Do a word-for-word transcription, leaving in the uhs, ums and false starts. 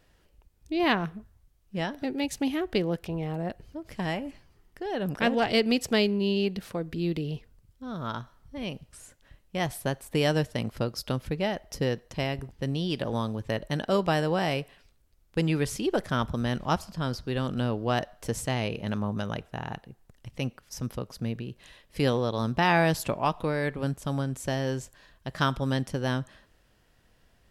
Yeah. Yeah? It makes me happy looking at it. Okay. Good. I'm glad. I, it meets my need for beauty. Ah, thanks. Yes, that's the other thing, folks. Don't forget to tag the need along with it. And oh, by the way, when you receive a compliment, oftentimes we don't know what to say in a moment like that. I think some folks maybe feel a little embarrassed or awkward when someone says a compliment to them.